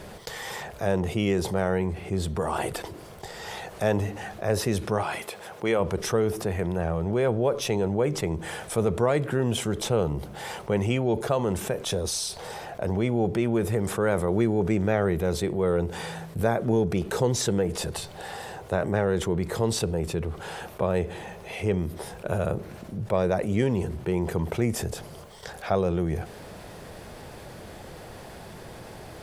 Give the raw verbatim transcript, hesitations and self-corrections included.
And he is marrying his bride. And as his bride, we are betrothed to him now, and we are watching and waiting for the bridegroom's return, when he will come and fetch us, and we will be with him forever. We will be married, as it were, and that will be consummated. That marriage will be consummated by him, uh, by that union being completed. Hallelujah.